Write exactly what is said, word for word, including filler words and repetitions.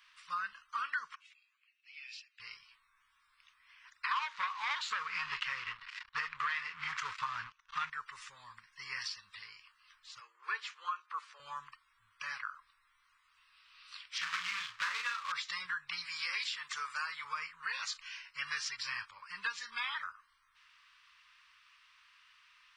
fund underperformed the S and P. Alpha also indicated that Granite Mutual Fund underperformed the S and P. So which one performed better? Should we use beta or standard deviation to evaluate risk in this example? And does it matter?